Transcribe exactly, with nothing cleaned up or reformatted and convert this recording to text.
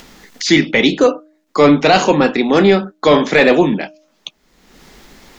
Chilperico contrajo matrimonio con Fredegunda.